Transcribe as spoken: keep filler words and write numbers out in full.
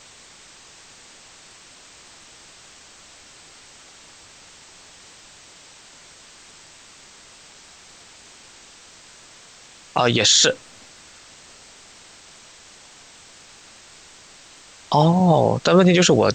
啊，也是。哦，但问题就是我